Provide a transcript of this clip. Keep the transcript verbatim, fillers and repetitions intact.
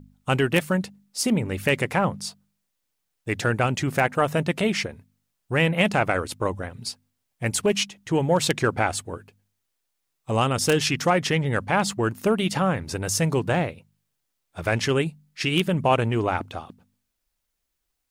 under different, seemingly fake accounts. They turned on two-factor authentication, ran antivirus programs, and switched to a more secure password. Alana says she tried changing her password thirty times in a single day. Eventually, she even bought a new laptop.